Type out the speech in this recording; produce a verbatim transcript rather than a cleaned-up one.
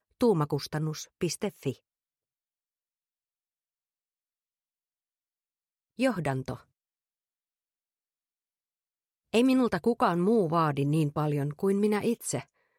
tuumakustannus piste fi. Johdanto. Ei minulta kukaan muu vaadi niin paljon kuin minä itse,